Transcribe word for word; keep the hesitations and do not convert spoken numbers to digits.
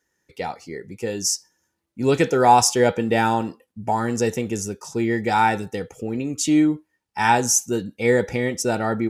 out here, because you look at the roster up and down, Barnes, I think, is the clear guy that they're pointing to as the heir apparent to that R B